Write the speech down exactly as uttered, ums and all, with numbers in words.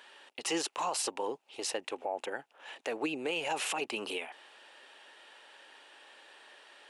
"It is possible," he said to Walter, "that we may have fighting here."